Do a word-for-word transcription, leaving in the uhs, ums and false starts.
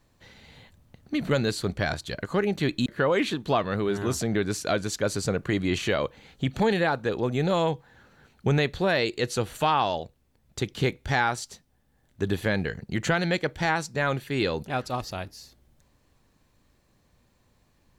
Let me run this one past you. According to a Croatian plumber who was yeah. listening to this, I discussed this on a previous show, he pointed out that, well, you know, when they play, it's a foul to kick past the defender. You're trying to make a pass downfield. Yeah, it's offsides.